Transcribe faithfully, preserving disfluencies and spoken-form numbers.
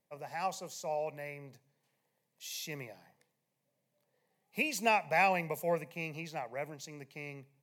of the house of Saul named Shimei. He's not bowing before the king. He's not reverencing the king.